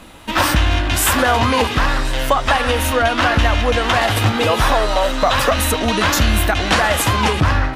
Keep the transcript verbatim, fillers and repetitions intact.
Smell me. Fuck banging for a man that wouldn't ride for me. No homo, but props to all the G's that will rise for me.